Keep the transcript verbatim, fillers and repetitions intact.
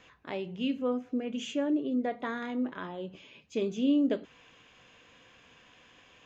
I give of medicine in the time I changing the